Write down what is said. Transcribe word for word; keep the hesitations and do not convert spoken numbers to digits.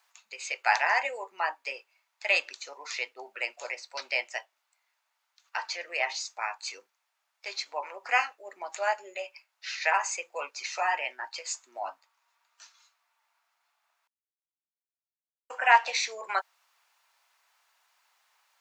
de separare urmat de trei piciorușe duble în corespondență aceluiași spațiu. Deci vom lucra următoarele șase colțișoare în acest mod. Lucrate și următoarele.